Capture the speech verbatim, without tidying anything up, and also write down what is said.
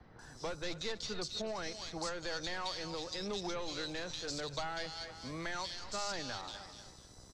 But they get to the point to where they're now in the, in the wilderness, and they're by Mount Sinai.